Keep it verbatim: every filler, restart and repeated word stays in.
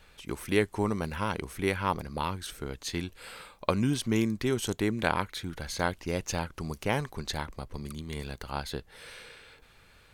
Jo flere kunder man har, jo flere har man at markedsføre til. Og nyhedsmailen, det er jo så dem, der aktivt har sagt, ja tak, du må gerne kontakte mig på min e-mailadresse.